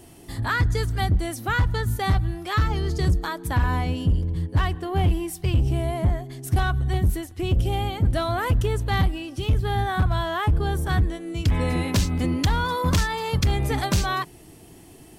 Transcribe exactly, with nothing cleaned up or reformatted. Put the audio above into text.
I just met this five foot seven guy who's just my type. Like the way he's speaking, his confidence is peaking. Don't like his baggy jeans, but I'ma like what's underneath it. And no, I ain't been to admire.